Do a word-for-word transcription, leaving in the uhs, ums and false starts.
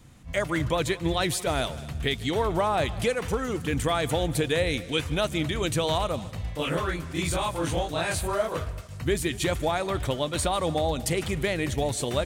Every budget and lifestyle. Pick your ride, get approved, and drive home today with nothing due until autumn. But hurry, these offers won't last forever. Visit Jeff Weiler Columbus Auto Mall and take advantage while select